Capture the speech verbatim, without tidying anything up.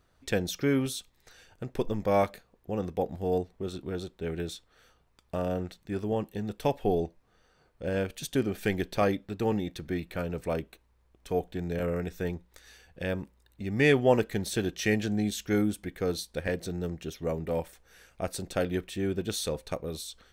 ten screws and put them back, one in the bottom hole, where's it, where's it, there it is, and the other one in the top hole. Uh, just do them finger tight, they don't need to be kind of like torqued in there or anything. Um, you may want to consider changing these screws because the heads in them just round off. That's entirely up to you, they're just self-tappers,